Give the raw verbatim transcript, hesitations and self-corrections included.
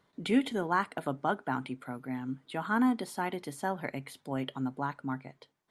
Due to the lack of a bug bounty program, Johanna decided to sell her exploit on the black market.